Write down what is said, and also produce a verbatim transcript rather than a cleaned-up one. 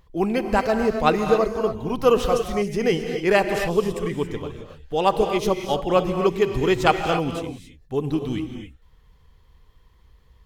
অন্যের টাকা নিয়ে পালিয়ে যাওয়ার কোনো গুরুতর শাস্তি নেই জেনেই এরা এত সহজে চুরি করতে পারে। পলাতক এইসব অপরাধীগুলোকে ধরে চাপকানো উচিত। বন্ধু দুই।